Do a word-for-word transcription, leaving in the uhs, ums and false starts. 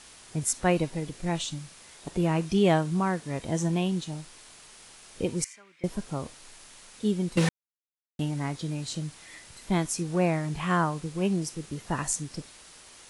in spite of her depression at the idea of Margaret as an angel. It was so difficult, even to her imagination, to fancy where and how the wings would be fastened to